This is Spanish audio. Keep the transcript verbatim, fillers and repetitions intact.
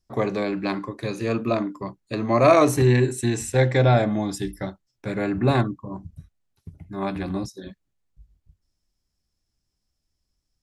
acuerdo del blanco, que hacía el blanco. El morado sí, sí sé que era de música, pero el blanco, no, yo no sé.